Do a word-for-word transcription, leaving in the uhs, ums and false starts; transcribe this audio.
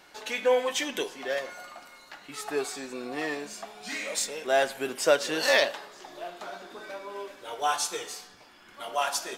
Keep doing what you do. See that? He's still seasoning his. That's it. Last bit of touches. Yeah. Now watch this. Now watch this.